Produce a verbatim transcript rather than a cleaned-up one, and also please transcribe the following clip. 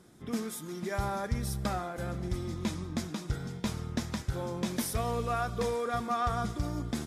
dos milhares para mim. Consolador amado,